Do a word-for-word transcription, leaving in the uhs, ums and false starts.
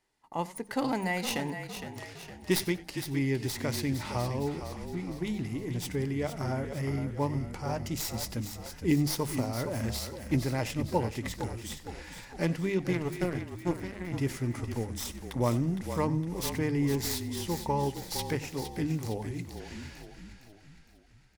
of the Kulin Nation. This week we are discussing how we really in Australia are a one-party system insofar as international politics goes. And we'll be referring to very different reports. One from Australia's so-called special envoy,